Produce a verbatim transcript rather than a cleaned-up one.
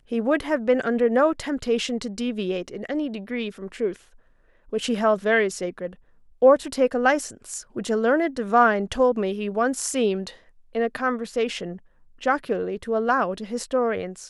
he would have been under no temptation to deviate in any degree from truth, which he held very sacred, or to take a license, which a learned divine told me he once seemed, in a conversation, jocularly to allow to historians.